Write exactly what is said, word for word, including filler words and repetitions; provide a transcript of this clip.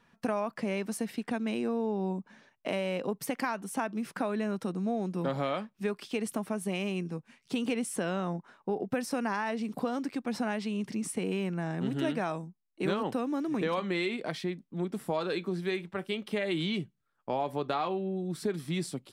troca, e aí você fica meio é, obcecado, sabe? Em ficar olhando todo mundo. Uhum. Ver o que, que eles estão fazendo, quem que eles são, o, o personagem, quando que o personagem entra em cena. É muito uhum. legal. Eu Não, tô amando muito. Eu amei, achei muito foda. Inclusive, aí, pra quem quer ir, ó, vou dar o, o serviço aqui.